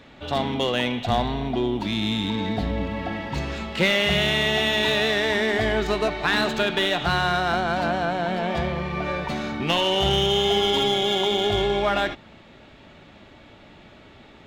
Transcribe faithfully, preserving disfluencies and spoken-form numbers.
Tumbling tumbleweed, cares of the past are behind. No